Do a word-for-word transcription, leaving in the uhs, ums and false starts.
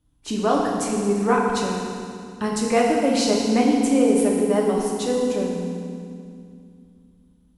She welcomed him with rapture, and together they shed many tears over their lost children.